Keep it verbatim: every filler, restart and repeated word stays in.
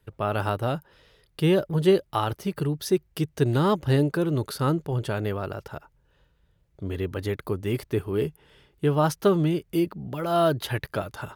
पा रहा था कि यह मुझे आर्थिक रूप से कितना भयंकर नुकसान पहुँचाने वाला था। मेरे बजट को देखते हुए यह वास्तव में एक बड़ा झटका था।